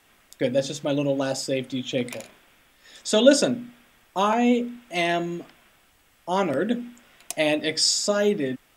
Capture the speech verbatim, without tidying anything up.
Good, that's just my little last safety check. So listen, I am honored and excited